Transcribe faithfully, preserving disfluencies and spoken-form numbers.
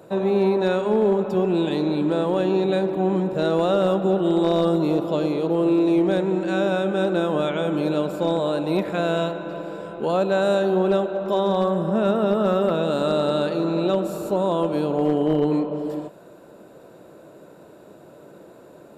الذين أوتوا العلم ويلكم ثواب الله خير لمن آمن وعمل صالحا ولا يلقاها إلا الصابرون